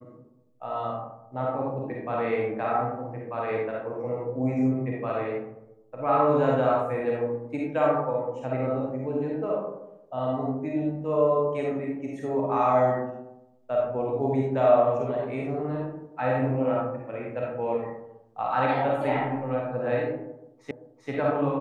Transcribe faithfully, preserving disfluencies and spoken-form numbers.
আহ নাটক হতে পারে, গান হতে পারে, তারপর কোনো কুইজ হতে পারে, তারপর আরো যা যা আছে, যেমন চিত্রাঙ্কন, স্বাধীনতা দিবস যেহেতু আহ, মুক্তিযুদ্ধ কেন্দ্রিক কিছু আর্ট, তারপর কবিতা রচনা, এই ধরনের আয়োজনগুলো রাখতে পারি। তারপর আহ, আরেকটা সেগমেন্ট রাখা যায়, সে- সেটা হলো